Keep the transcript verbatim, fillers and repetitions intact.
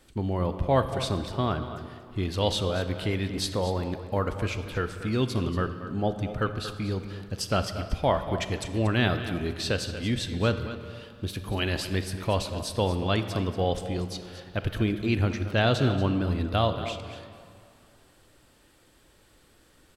Memorial Park for some time. He has also advocated installing artificial turf fields on the multi-purpose field at Stotsky Park, which gets worn out due to excessive use and weather. Mister Coyne estimates the cost of installing lights on the ball fields at between eight hundred thousand dollars and one million dollars.